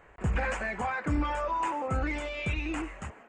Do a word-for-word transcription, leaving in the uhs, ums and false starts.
Got that guacamole.